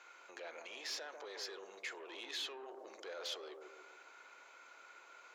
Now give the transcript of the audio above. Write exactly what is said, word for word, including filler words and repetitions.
garniza, puede ser un chorizo, un pedazo de